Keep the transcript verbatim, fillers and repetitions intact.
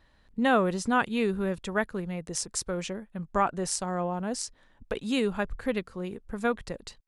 No, it is not you who have directly made this exposure and brought this sorrow on us, but you hypocritically provoked it.